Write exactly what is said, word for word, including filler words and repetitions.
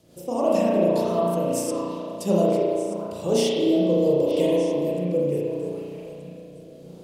The thought of having a conference to like push the envelope of getting everybody to